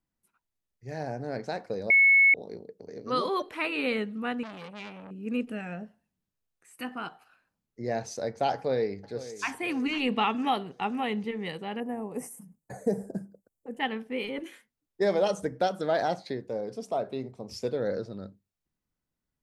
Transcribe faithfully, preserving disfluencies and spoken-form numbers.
Yeah, no, exactly. Like, we- we- We're we- all paying money. You need to step up. yes, exactly. I Just say we, but I'm not. I'm not in gym yet, so I don't know what's. I'm trying to fit in. yeah, but that's the that's the right attitude though. It's just like being considerate, isn't it?